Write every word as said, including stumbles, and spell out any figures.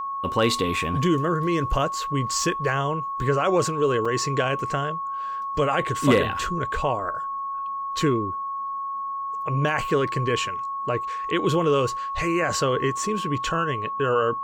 the PlayStation. Dude, remember me and Putz? We'd sit down, because I wasn't really a racing guy at the time, but I could fucking yeah. tune a car to immaculate condition. Like, it was one of those, hey, yeah, so it seems to be turning, or